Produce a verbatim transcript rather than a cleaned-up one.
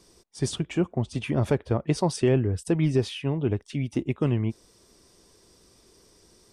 Ces structures constituent un facteur essentiel de la stabilisation de l'activité économique.